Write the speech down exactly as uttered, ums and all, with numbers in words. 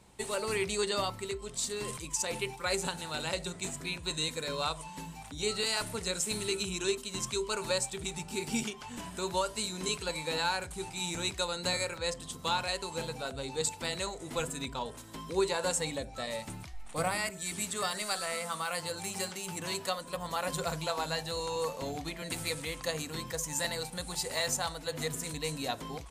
वालों रेडी हो जाओ, आपके लिए कुछ एक्साइटेड प्राइस आने वाला है जो कि स्क्रीन पे देख रहे हो आप। ये जो है आपको जर्सी मिलेगी हीरोइक की, जिसके ऊपर वेस्ट भी दिखेगी, तो बहुत ही यूनिक लगेगा यार, क्योंकि हीरोइक का बंदा अगर वेस्ट छुपा रहा है तो गलत बात भाई, वेस्ट पहने हो ऊपर से दिखाओ, वो ज़्यादा सही लगता है। और हाँ यार, ये भी जो आने वाला है हमारा जल्दी जल्दी हीरोइक का, मतलब हमारा जो अगला वाला जो O B twenty three update का हीरोइक का सीज़न है, उसमें कुछ ऐसा मतलब जर्सी मिलेंगी आपको।